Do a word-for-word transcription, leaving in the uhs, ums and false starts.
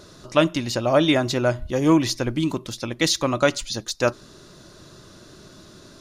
Atlantilisele alliansile ja jõulistele pingutustele keskkonna kaitsmiseks teat-